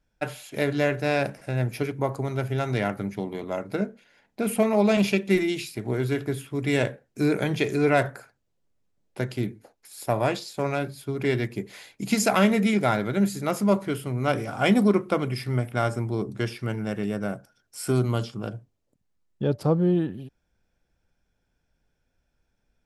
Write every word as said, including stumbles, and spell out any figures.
Evlerde e, çocuk bakımında filan da yardımcı oluyorlardı. De sonra olayın şekli değişti. Bu özellikle Suriye, Ir- önce Irak'taki savaş, sonra Suriye'deki. İkisi aynı değil galiba, değil mi? Siz nasıl bakıyorsunuz buna? Ya aynı grupta mı düşünmek lazım bu göçmenleri ya da sığınmacıları? Ya tabii